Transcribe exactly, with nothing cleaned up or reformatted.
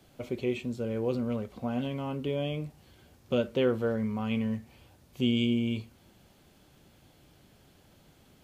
Modifications that I wasn't really planning on doing, but they were very minor. The